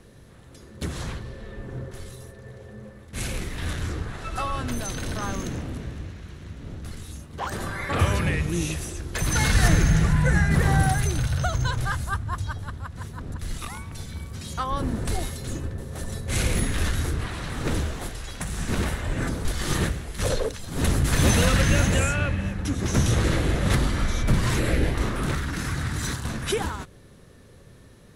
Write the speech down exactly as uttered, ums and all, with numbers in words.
On the prowl. Ownage. On foot. Yeah.